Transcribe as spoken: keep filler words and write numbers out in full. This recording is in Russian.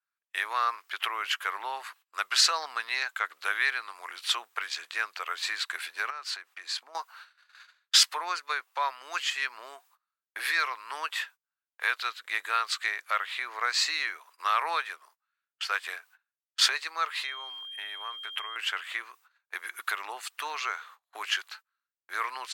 Иван Петрович Крылов написал мне, как доверенному лицу президента Российской Федерации, письмо с просьбой помочь ему вернуть этот гигантский архив в Россию, на родину. Кстати, с этим архивом Иван Петрович архив Крылов тоже хочет вернуться.